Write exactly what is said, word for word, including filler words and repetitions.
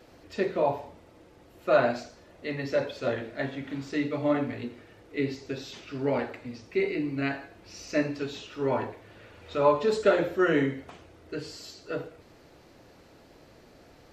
tick off first in this episode, as you can see behind me, is the strike. It's getting that centre strike. So I'll just go through this. Uh,